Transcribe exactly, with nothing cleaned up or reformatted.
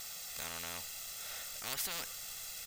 I don't know. Also,